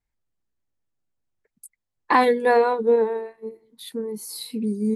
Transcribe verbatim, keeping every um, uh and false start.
Alors, euh, je me suis